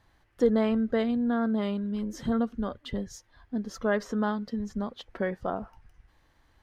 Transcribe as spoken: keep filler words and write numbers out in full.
The name Beinn Narnain means "hill of notches" and describes the mountain's notched profile.